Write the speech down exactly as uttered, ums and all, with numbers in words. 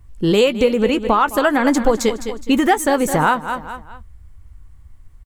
Late delivery, பார்சலும் நனைஞ்சு போச்சு. இதுதான் சர்வீஸா?